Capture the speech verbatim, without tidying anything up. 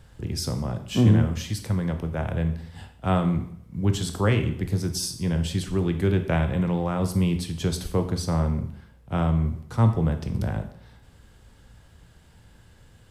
so much. Mm-hmm. You know, she's coming up with that, and um, which is great because it's, you know, she's really good at that, and it allows me to just focus on um, complementing that.